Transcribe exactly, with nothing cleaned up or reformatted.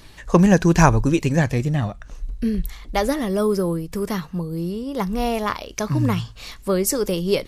Không biết là Thu Thảo và quý vị thính giả thấy thế nào ạ? Ừ, đã rất là lâu rồi Thu Thảo mới lắng nghe lại ca khúc ừ. này với sự thể hiện